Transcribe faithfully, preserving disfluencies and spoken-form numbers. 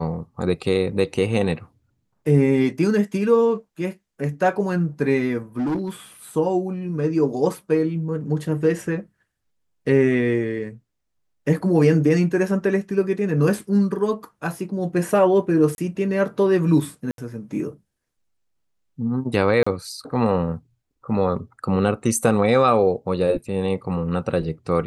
o de qué, de qué género? Eh, tiene un estilo que es- está como entre blues, soul, medio gospel mu- muchas veces. Eh, es como bien, bien interesante el estilo que tiene. No es un rock así como pesado, pero sí tiene harto de blues en ese sentido. Mm, ya veo, es como, como, como una artista nueva o, o ya tiene como una trayectoria.